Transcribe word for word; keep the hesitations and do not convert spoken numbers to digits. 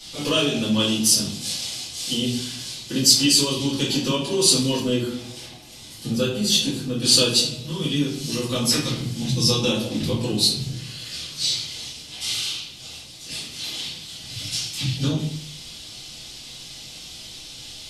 правильно молиться. И, в принципе, если у вас будут какие-то вопросы, можно их в записочках написать, ну или уже в конце как можно задать будут вопросы. Ну,